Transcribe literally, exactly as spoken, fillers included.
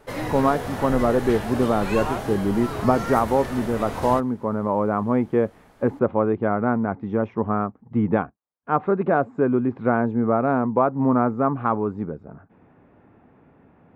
کمک میکنه برای بهبود وضعیت سلولیت و جواب میده و کار میکنه و آدم‌هایی که استفاده کردن نتیجهش رو هم دیدن. افرادی که از سلولیت رنج میبرن باید منظم هوازی بزنن.